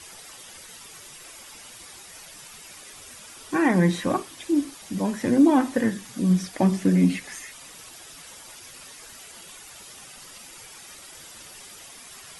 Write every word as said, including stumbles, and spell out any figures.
Ah, eu acho ótimo. Bom que você me mostra os pontos turísticos.